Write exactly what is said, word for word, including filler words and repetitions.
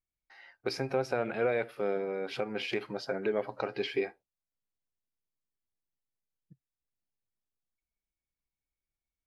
بس انت مثلا ايه رأيك في شرم الشيخ مثلا؟ ليه ما فكرتش فيها؟